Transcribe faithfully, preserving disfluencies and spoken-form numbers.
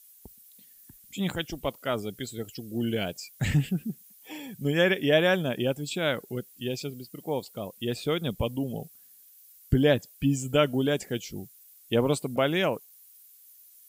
Вообще не хочу подкаст записывать, я хочу гулять. Но я, я реально, я отвечаю, вот я сейчас без приколов сказал, я сегодня подумал, блядь, пизда, гулять хочу. Я просто болел,